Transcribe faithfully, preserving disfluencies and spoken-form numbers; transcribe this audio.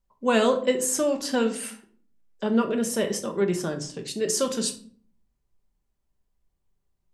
Well, it's sort of, I'm not going to say it's not really science fiction. It's sort of